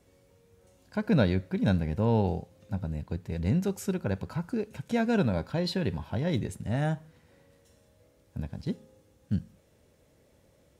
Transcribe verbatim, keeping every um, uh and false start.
書くのはゆっくりなんだけど、なんかね、こうやって連続するからやっぱ書く、書き上がるのが楷書よりも早いですね。こんな感じ？うん。